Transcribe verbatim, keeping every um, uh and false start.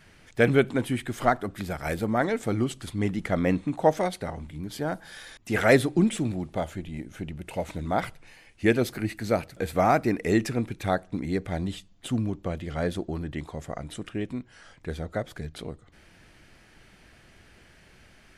Dann wird natürlich gefragt, ob dieser Reisemangel, Verlust des Medikamentenkoffers, darum ging es ja, die Reise unzumutbar für die, für die Betroffenen macht. Hier hat das Gericht gesagt, es war den älteren betagten Ehepaar nicht zumutbar, die Reise ohne den Koffer anzutreten. Deshalb gab es Geld zurück.